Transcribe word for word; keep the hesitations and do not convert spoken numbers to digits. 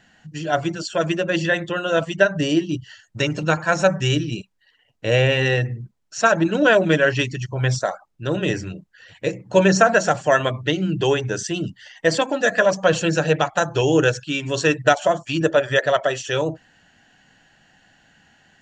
A vida, sua vida vai girar em torno da vida dele, dentro da casa dele. É, sabe, não é o melhor jeito de começar, não mesmo. É, começar dessa forma bem doida assim, é só quando é aquelas paixões arrebatadoras que você dá sua vida para viver aquela paixão.